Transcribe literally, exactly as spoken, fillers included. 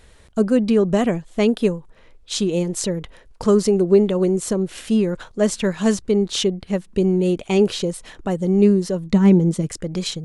"A good deal better, thank you," she answered, closing the window in some fear lest her husband should have been made anxious by the news of Diamond's expedition.